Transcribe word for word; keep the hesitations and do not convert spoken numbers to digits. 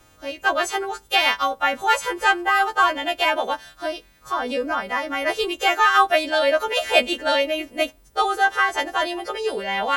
เฮ้ยแต่ว่าฉันว่าแกเอาไปเพราะว่าฉันจำได้ว่าตอนนั้นนะแกบอกว่าเฮ้ยขอยืมหน่อยได้ไหมแล้วทีนี้แกก็เอาไปเลยแล้วก็ไม่เห็นอีกเลยในในตู้เสื้อผ้าฉันตอนนี้มันก็ไม่อยู่แล้วอะ